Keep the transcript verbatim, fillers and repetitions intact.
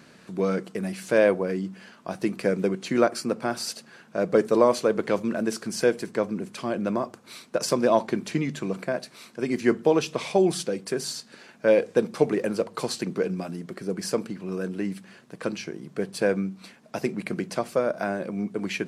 work in a fair way. I think um, they were too lax in the past. Uh, both the last Labour government and this Conservative government have tightened them up. That's something I'll continue to look at. I think if you abolish the whole status, uh, then probably it ends up costing Britain money, because there'll be some people who then leave the country. But um, I think we can be tougher, uh, and, and we should.